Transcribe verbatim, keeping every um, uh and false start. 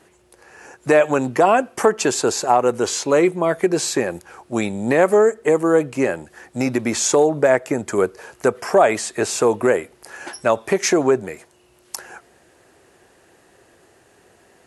that when God purchased us out of the slave market of sin, we never, ever again need to be sold back into it. The price is so great. Now picture with me.